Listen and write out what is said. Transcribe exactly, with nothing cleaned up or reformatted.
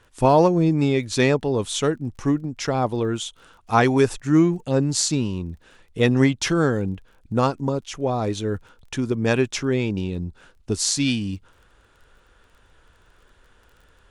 Following the example of certain prudent travelers, I withdrew unseen and returned, not much wiser, to the Mediterranean, the sea